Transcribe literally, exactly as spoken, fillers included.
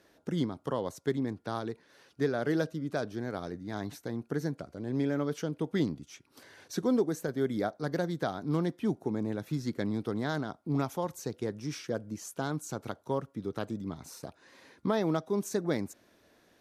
prima prova sperimentale della relatività generale di Einstein presentata nel millenovecentoquindici. Secondo questa teoria, la gravità non è più, come nella fisica newtoniana, una forza che agisce a distanza tra corpi dotati di massa, ma è una conseguenza